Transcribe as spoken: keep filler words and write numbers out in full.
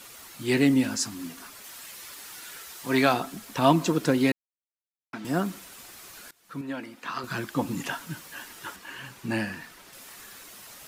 예레미야서입니다. 우리가 다음 주부터 예레미야하면 금년이 다 갈 겁니다. 네,